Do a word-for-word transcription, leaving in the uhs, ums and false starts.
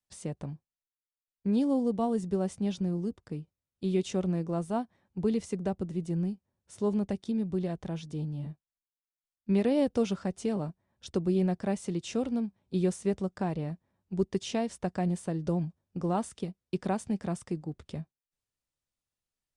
Сетом. Нила улыбалась белоснежной улыбкой, ее черные глаза были всегда подведены, словно такими были от рождения. Мирея тоже хотела, чтобы ей накрасили черным ее светло-карие, будто чай в стакане со льдом, глазки и красной краской губки.